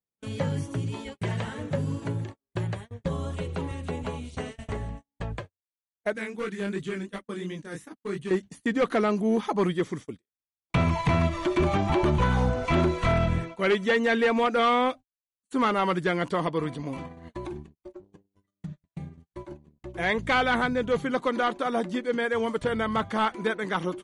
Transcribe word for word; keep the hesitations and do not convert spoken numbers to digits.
Adan godi yande joni jappori min tay sappo e joyi studio Kalangu habaruje fulfulde kole jenyalle modo Sumana Amadou jangato habaruje mo en kala hande do fila ko darto Allah jibe meden wonbe tan makka de be gartoto